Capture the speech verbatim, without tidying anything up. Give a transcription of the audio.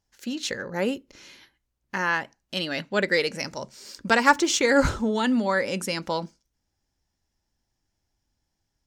feature, right? Uh, anyway, what a great example. But I have to share one more example